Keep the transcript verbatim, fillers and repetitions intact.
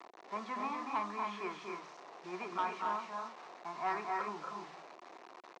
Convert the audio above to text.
Benjamin Henry Hughes, David Marshall, and Eric Lee.